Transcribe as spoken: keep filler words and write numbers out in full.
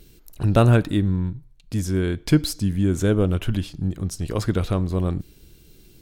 Und dann halt eben diese Tipps, die wir selber natürlich uns nicht ausgedacht haben, sondern